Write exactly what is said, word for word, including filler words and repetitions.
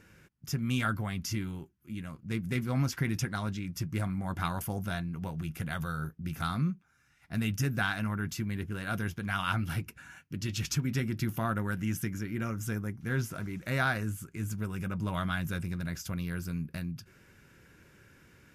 to me, are going to, you know, they've, they've almost created technology to become more powerful than what we could ever become. And they did that in order to manipulate others. But now I'm like, but did, you, did we take it too far to where these things are, you know what I'm saying? Like there's, I mean, A I is, is really going to blow our minds, I think, in the next twenty years. And, and